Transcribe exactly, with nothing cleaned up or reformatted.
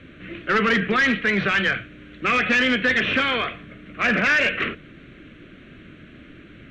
Everybody blames things on you. Now I can't even take a shower. I've had it.